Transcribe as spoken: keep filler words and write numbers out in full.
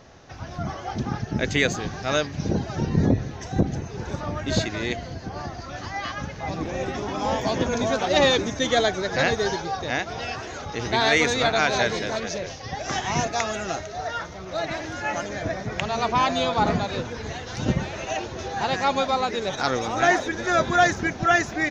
ঠিক আছে তাহলে ইসি রে হ্যাঁ আচ্ছা আচ্ছা আচ্ছা আরে কাম হই পালা দিলে আরে পুরা স্পিড পুরা স্পিড পুরা স্পিড